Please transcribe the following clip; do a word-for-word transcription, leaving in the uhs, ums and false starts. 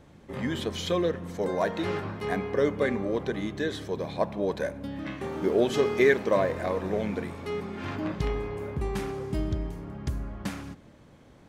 Use of solar for lighting and propane water heaters for the hot water. We also air dry our laundry.